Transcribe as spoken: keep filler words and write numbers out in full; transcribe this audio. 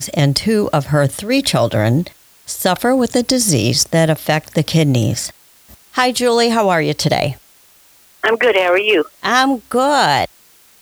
and two of her three children suffer with a disease that affects the kidneys. Hi, Julie. How are you today? I'm good. How are you? I'm good.